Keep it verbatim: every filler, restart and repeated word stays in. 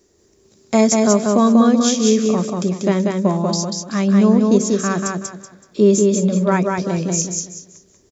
As a former Chief of Defense Force, I know his heart is in the right place.